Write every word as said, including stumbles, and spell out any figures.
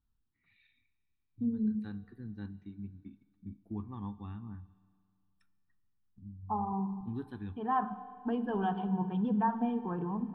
Ừ. Nhưng mà dần dần cứ dần dần thì mình bị bị cuốn vào nó quá mà Ờ, ừm, không dứt ra được. thế là bây giờ là thành một cái niềm đam mê của ấy đúng không?